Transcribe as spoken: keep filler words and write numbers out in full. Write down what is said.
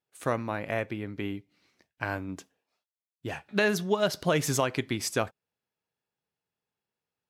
from my Airbnb. And yeah, there's worse places I could be stuck.